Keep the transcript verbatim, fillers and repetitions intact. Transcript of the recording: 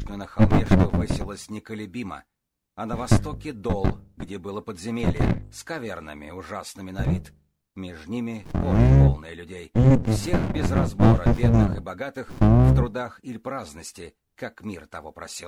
На холме, что высилось неколебимо, а на востоке дол, где было подземелье, с кавернами, ужасными на вид. Меж ними поле полное людей, всех без разбора, бедных и богатых, в трудах или праздности, как мир того просил.